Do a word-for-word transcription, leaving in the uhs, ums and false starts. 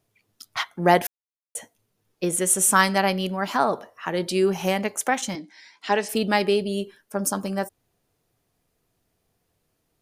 Red flags. Is this a sign that I need more help? How to do hand expression, how to feed my baby from something that's